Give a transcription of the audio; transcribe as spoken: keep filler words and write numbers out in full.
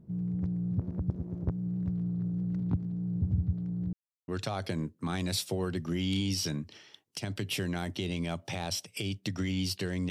We're talking minus four degrees and temperature not getting up past eight degrees during